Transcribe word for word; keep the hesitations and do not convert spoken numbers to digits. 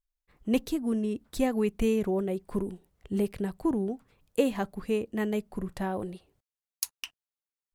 Nĩ kĩguni kĩa gwĩtĩĩrwo Nakuru. Lake Nakuru ĩ hakuhĩ na Nakuru taũni.